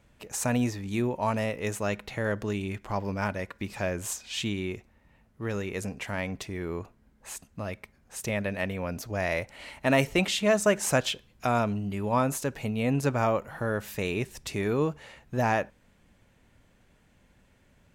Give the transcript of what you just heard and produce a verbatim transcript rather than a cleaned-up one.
Sunny's view on it is like terribly problematic because she really isn't trying to like stand in anyone's way. And I think she has like such um, nuanced opinions about her faith too, that